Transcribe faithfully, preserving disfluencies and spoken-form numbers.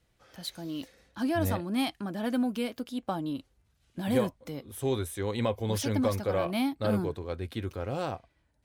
確かに萩原さんも ね, ね、まあ、誰でもゲートキーパーになれるって。そうですよ、今この瞬間からなることができるから、